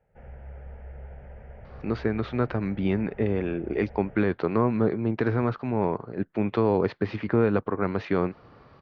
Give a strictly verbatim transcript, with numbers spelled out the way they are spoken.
No sé, no suena tan bien el, el completo, ¿no? Me, me interesa más como el punto específico de la programación.